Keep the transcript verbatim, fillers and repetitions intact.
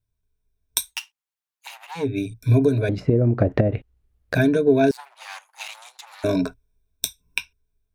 Ebiro ebi muhogo nibagiseera omu katare kandi obu waaza omu byaro eri nyingi munonga.